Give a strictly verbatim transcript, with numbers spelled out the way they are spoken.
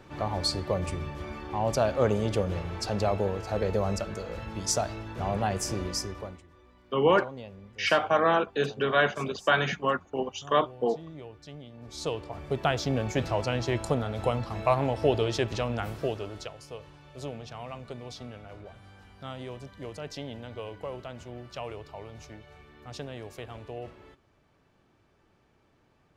刚好是冠军。然后在二零一九年参加过台北电玩展的比赛，然后那一次也是冠军。The word chaparral is derived from the Spanish word for scrub oak. 有经营社团，会带新人去挑战一些困难的关卡，帮他们获得一些比较难获得的角色，就是我们想要让更多新人来玩。那也有有在经营那个怪物弹珠交流讨论区，那现在有非常多。